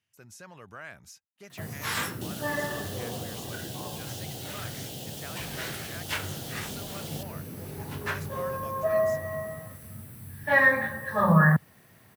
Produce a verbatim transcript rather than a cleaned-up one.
than similar brands. Get your hands on one cashmere sweater for just sixty bucks. Italian leather jackets, and so much more. The best part about Prince. Third floor.